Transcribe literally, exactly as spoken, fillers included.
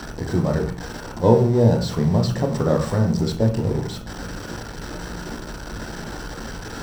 Deku muttered. Oh yes, we must comfort our friends, the speculators.